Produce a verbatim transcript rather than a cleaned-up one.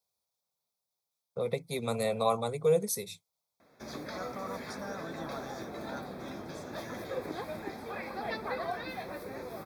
তো ওটা কি মানে নর্মালি করে দিছিস? সেটা তোর হচ্ছে ওই যে মানে যেটা তুই বলতেছিস